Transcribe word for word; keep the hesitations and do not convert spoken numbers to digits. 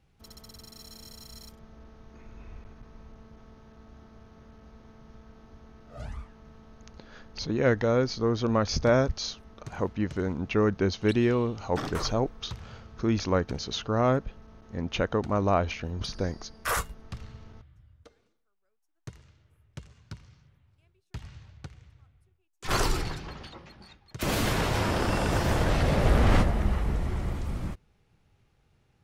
So yeah guys, those are my stats. I hope you've enjoyed this video. Hope this helps. Please like and subscribe, and check out my live streams. Thanks.